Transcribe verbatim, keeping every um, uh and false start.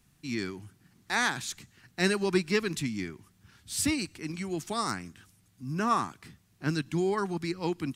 you. Ask, and it will be given to you. Seek, and you will find. Knock, and the door will be opened